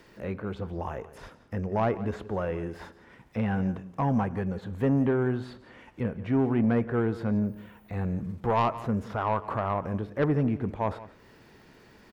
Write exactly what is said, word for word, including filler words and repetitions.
acres of lights and light displays and, oh my goodness, vendors, you know, jewelry makers and, and brats and sauerkraut and just everything you can possibly.